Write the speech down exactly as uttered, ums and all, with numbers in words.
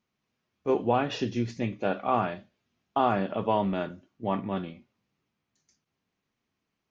But why should you think that I, I of all men, want money?